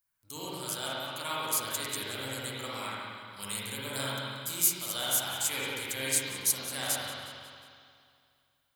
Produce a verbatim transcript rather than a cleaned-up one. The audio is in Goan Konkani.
दोन हजार अकरा वर्साचे जनगणने प्रमाण मनेन्द्रगढात तीस हजार सातशे अठ्ठेचाळीस लोकसंख्या आसा.